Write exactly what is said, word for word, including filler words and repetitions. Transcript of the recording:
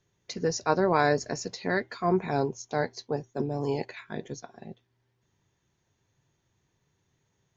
to this otherwise esoteric compound starts with the maleic hydrazide.